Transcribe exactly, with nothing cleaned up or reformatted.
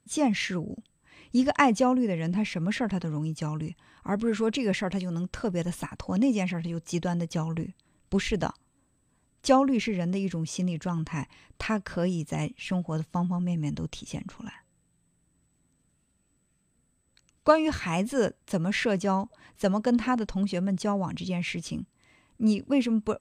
件事物。一个爱焦虑的人，他什么事儿他都容易焦虑，而不是说这个事儿他就能特别的洒脱，那件事儿他就极端的焦虑。不是的，焦虑是人的一种心理状态，它可以在生活的方方面面都体现出来。关于孩子怎么社交，怎么跟他的同学们交往这件事情，你为什么不